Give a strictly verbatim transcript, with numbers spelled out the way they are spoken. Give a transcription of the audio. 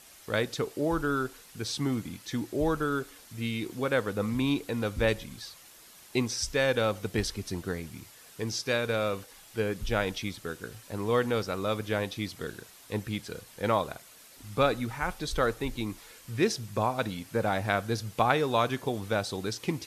right? To order the smoothie, to order the whatever, the meat and the veggies, instead of the biscuits and gravy, instead of the giant cheeseburger. And Lord knows I love a giant cheeseburger and pizza and all that. But you have to start thinking, this body that I have, this biological vessel, this container,